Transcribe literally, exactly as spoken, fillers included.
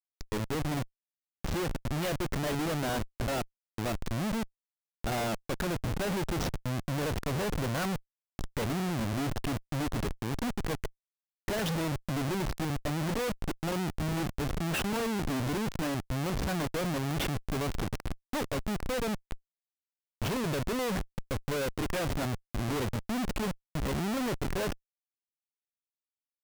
необыкновенно рад вас видеть. А, пока вы присаживаетесь, не рассказать ли нам старинный еврейский анекдот? Вы знаете, как каждый еврейский анекдот, он не смешной и грустный, но самое главное, он очень философский. Ну, таким словом, жил-да-был в прекрасном городе Минске, именно прекрасный